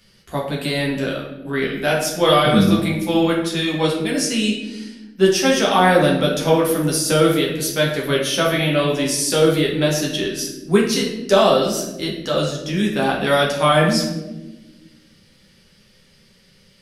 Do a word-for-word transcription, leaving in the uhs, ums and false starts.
propaganda, really. That's what I was looking forward to, was we're going to see the Treasure Island, but told from the Soviet perspective, where it's shoving in all these Soviet messages, which it does. It does do that. There are times